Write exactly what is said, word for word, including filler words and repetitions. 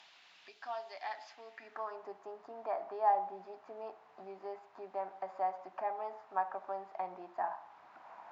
because the apps fool people into thinking that they are legitimate users give them access to cameras, microphones and data.